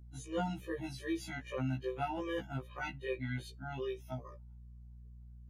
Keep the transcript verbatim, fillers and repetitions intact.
is known for his research on the development of Heidegger's early thought.